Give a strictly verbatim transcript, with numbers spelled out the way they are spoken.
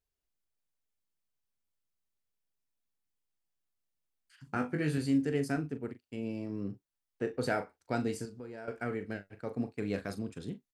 Ah, pero eso es interesante porque, mm, te- o sea, cuando dices voy a abrir mercado, como que viajas mucho, ¿sí?